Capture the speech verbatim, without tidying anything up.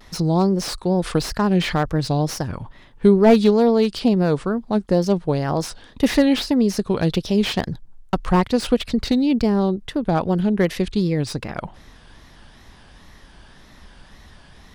along the school for Scottish harpers also, who regularly came over, like those of Wales, to finish their musical education, a practice which continued down to about one hundred fifty years ago.